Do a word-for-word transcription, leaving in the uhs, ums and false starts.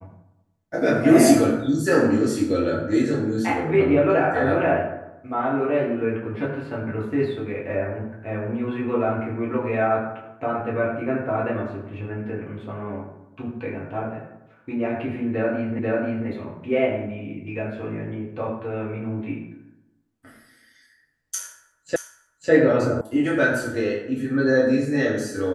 Eh beh, Eh, musical, Lisa è un musical, Grease è un musical, eh, non vedi, allora, è allora, teatro. ma allora il, il concetto è sempre lo stesso, che è un, è un musical anche quello che ha t- tante parti cantate, ma semplicemente non sono tutte cantate. Quindi anche i film della Disney sono pieni di, di canzoni ogni tot minuti. Sai cosa? Io penso che i film della Disney avessero